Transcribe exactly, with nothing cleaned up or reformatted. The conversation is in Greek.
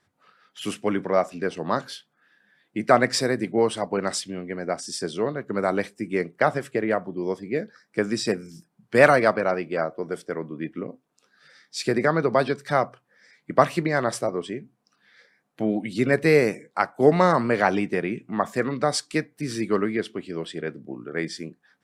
στους πολυπρωταθλητές ο Μαξ. Ήταν εξαιρετικός από ένα σημείο και μετά στη σεζόν. Εκμεταλλεύτηκε κάθε ευκαιρία που του δόθηκε και κέρδισε πέρα για πέρα δικαία το δεύτερο του τίτλο. Σχετικά με το Budget Cup, υπάρχει μια αναστάτωση που γίνεται ακόμα μεγαλύτερη μαθαίνοντας και τις δικαιολογίες που έχει δώσει η Red Bull Racing.